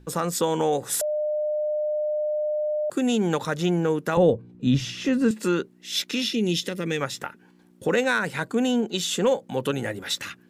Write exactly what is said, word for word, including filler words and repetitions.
山荘のきゅうにんの歌人の歌を一首ずつ色紙にしたためました。これが百人一首の元になりました。